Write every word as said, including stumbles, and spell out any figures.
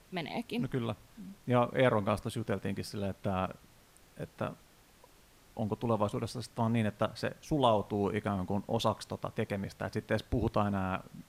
meneekin. No kyllä. Ja Eeron kanssa juteltiinkin silleen, että, että onko tulevaisuudessa sitten vaan niin, että se sulautuu ikään kuin osaksi tota tekemistä, että sitten edes puhutaan enää